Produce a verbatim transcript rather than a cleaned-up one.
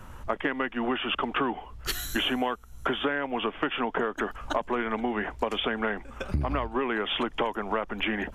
I can't make your wishes come true. You see, Mark, Kazam was a fictional character I played in a movie by the same name. I'm not really a slick-talking rapping genie.